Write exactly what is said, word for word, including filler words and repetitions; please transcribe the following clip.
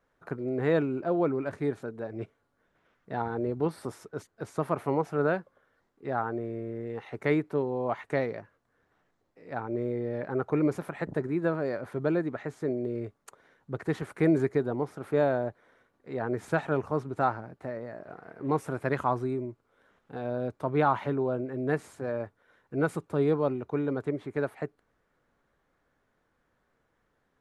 ان هي الاول والاخير صدقني. يعني بص، الس- الس- السفر في مصر ده يعني حكايته حكاية. يعني انا كل ما اسافر حتة جديدة في بلدي بحس اني بكتشف كنز كده. مصر فيها يعني السحر الخاص بتاعها. تا- مصر تاريخ عظيم، آه، طبيعة حلوة، الناس آه، الناس الطيبة اللي كل ما تمشي كده في حتة.